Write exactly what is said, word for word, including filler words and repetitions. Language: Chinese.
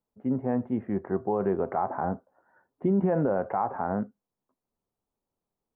今天继续直播这个杂谈。今天的杂谈